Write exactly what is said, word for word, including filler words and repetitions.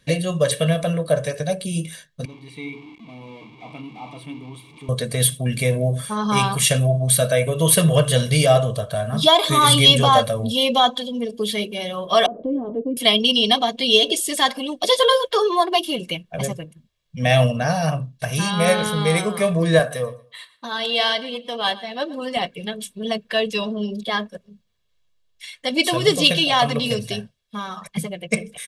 ये जो बचपन में अपन लोग करते थे ना कि मतलब जैसे अ, अपन आपस में दोस्त जो होते थे स्कूल के, वो हाँ एक हाँ। क्वेश्चन वो पूछता था एक को, तो उससे बहुत जल्दी याद होता था ना। यार हाँ, क्विज गेम ये जो होता बात था वो। ये बात तो तुम बिल्कुल सही कह रहे हो। और अब तो यहाँ पे कोई फ्रेंड ही नहीं है ना, बात तो ये है किसके साथ खेलूं। अच्छा चलो तुम और मैं खेलते हैं, अरे ऐसा करते हैं। मैं हूं ना भाई, मैं मेरे को क्यों हाँ भूल जाते हो? हाँ यार, ये तो बात है, मैं भूल जाती हूँ ना, लगकर जो हूँ क्या करूँ, तभी तो मुझे चलो तो जीके फिर याद अपन लोग नहीं खेलते होती। हैं। हाँ ऐसा करते खेलते हैं।